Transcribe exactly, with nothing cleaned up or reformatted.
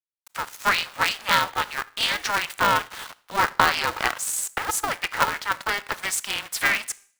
for free right now on your Android phone or iOS. I also like the color template of this game. It's very